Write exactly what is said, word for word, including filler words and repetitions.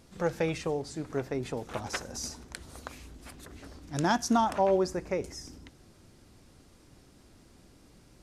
suprafacial, suprafacial process. And that's not always the case.